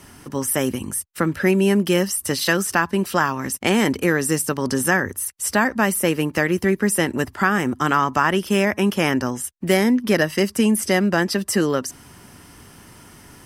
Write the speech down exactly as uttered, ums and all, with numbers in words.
savings. From premium gifts to show-stopping flowers and irresistible desserts, start by saving thirty-three percent with Prime on all body care and candles. Then get a fifteen-stem bunch of tulips